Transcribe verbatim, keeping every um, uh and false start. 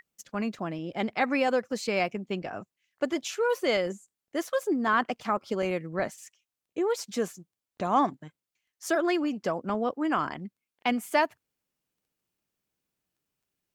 It's twenty twenty, and every other cliche I can think of. But the truth is, this was not a calculated risk. It was just dumb. Certainly, we don't know what went on. And Seth